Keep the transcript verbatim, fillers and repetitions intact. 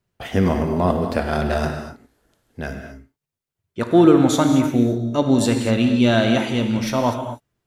رحمه الله تعالى. نعم. يقول المصنف أبو زكريا يحيى بن شرف